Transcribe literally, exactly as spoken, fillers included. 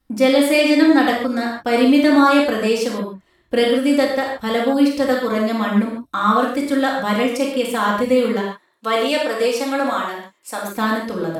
ജലസേചനം നടക്കുന്ന പരിമിതമായ പ്രദേശവും പ്രകൃതിദത്ത ഫലഭൂയിഷ്ഠത കുറഞ്ഞ മണ്ണും ആവർത്തിച്ചുള്ള വരൾച്ചയ്ക്ക് സാധ്യതയുള്ള വലിയ പ്രദേശങ്ങളുമാണ് സംസ്ഥാനത്തുള്ളത്.